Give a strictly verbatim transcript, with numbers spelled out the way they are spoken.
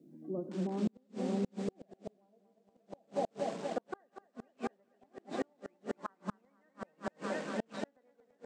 look more.